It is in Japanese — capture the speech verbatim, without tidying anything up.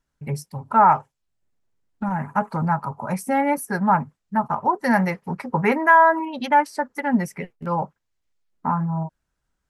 ですとか、はい。あと、なんかこう、エスエヌエス、まあ、なんか大手なんで、こう結構ベンダーにいらっしゃってるんですけど、あの、